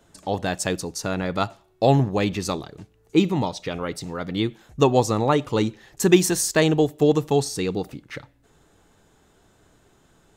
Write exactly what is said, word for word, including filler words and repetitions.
of their total turnover on wages alone, even whilst generating revenue that was unlikely to be sustainable for the foreseeable future.